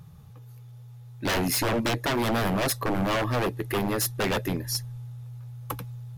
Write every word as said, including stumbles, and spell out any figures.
La edición beta viene además con una hoja de pequeñas pegatinas.